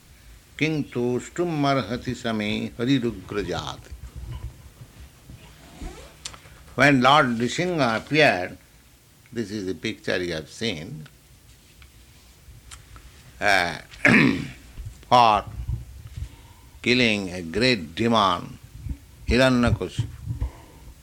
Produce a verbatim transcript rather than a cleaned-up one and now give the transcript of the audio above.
किंतु stummarhati same harirugrajat. When Lord Nrsimha appeared, this is the picture you have seen, uh, for killing a great demon, Hiranyakashipu.